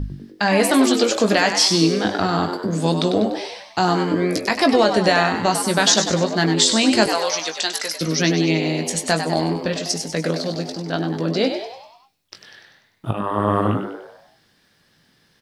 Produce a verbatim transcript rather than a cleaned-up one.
Ja sa možno trošku vrátim k úvodu. Um, aká bola teda vlastne vaša prvotná myšlienka založiť občianske združenie Cesta von? Prečo ste sa tak rozhodli v tom danom bode? Uh,